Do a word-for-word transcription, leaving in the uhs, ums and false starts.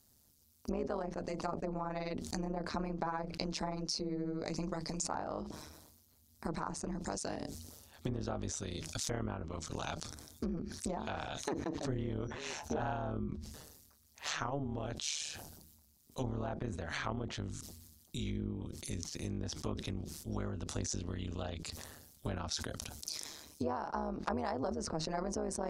made the life that they thought they wanted, and then they're coming back and trying to, I think, reconcile her past and her present. I mean, there's obviously a fair amount of overlap mm-hmm. yeah. uh, for you. Yeah. Um, how much overlap is there? How much of you is in this book, and where were the places where you, like, went off script? Yeah, um, I mean, I love this question. Everyone's always like,